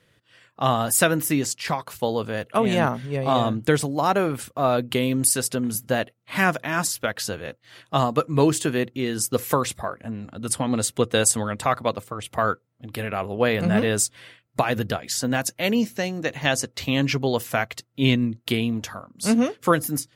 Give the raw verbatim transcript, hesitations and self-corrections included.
Uh, Seventh Sea is chock full of it. Oh, and, yeah. yeah, yeah. Um, there's a lot of uh, game systems that have aspects of it, uh, but most of it is the first part. And that's why I'm going to split this, and we're going to talk about the first part and get it out of the way, and mm-hmm. that is buy the dice. And that's anything that has a tangible effect in game terms. Mm-hmm. For instance,